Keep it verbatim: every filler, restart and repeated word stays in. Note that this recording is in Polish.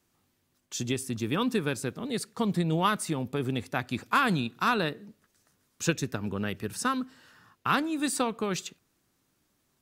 trzydziesty dziewiąty werset, on jest kontynuacją pewnych takich ani, ale przeczytam go najpierw sam. Ani wysokość,